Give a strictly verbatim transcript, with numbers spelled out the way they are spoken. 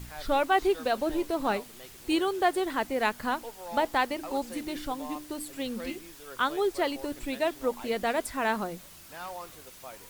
সর্বাধিক ব্যবহৃত হয় তীরন্দাজের হাতে রাখা বা তাদের কবজিতে সংযুক্ত স্ট্রিংটি আঙুল চালিত ট্রিগার প্রক্রিয়া দ্বারা ছাড়া হয়।